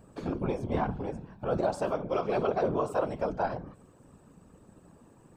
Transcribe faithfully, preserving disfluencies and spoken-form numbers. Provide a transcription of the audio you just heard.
उन्नीस बिहार पुलिस रोजगार सेवक ब्लॉक लेवल का भी बहुत सारा निकलता है।